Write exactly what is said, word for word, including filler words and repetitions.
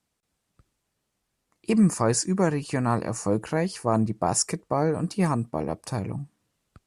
Ebenfalls überregional erfolgreich waren die Basketball- und die Handballabteilung.